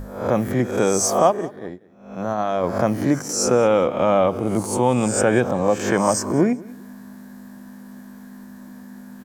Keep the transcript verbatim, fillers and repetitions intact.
конфликт с фабрикой на конфликт с э, продукционным советом вообще Москвы.